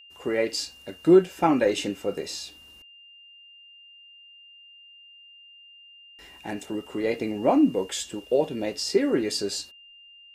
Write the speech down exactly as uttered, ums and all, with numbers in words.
creates a good foundation for this. And through creating runbooks to automate series,